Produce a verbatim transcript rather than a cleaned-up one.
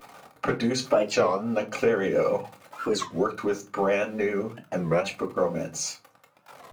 Produced by John Naclerio, who has worked with Brand New and Matchbook Romance.